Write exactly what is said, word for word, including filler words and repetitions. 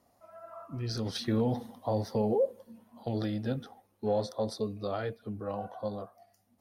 Diesel fuel, although unleaded, was also dyed a brown color.